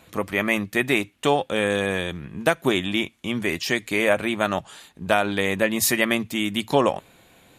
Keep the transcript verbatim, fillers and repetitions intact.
propriamente detto, eh, da quelli invece che arrivano dalle, dagli insediamenti di coloni.